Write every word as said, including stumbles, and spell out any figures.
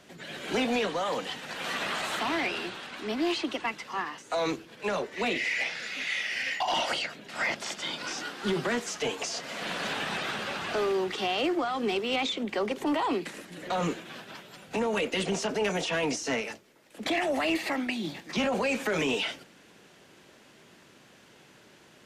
Leave me alone. Sorry. Maybe I should get back to class. Um, no, wait. Oh, your breath stinks. Your breath stinks. Okay, well, maybe I should go get some gum. Um, no, wait, there's been something I've been trying to say. Get away from me! Get away from me!